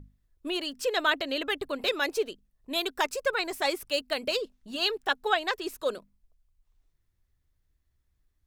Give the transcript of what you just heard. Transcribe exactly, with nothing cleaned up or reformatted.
మీరు ఇచ్చిన మాట నిలబెట్టుకుంటే మంచిది. నేను ఖచ్చితమైన సైజు కేక్ కంటే ఏం తక్కువైనా తీసుకోను.